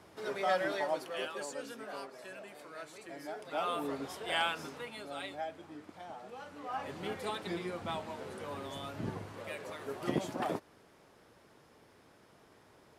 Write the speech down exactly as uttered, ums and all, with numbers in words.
that we had earlier was yeah, this isn't an opportunity for us to. And that, that uh, was, yeah, and the thing is, I had to be passed. And me talking to you about what was going on, we got clarification.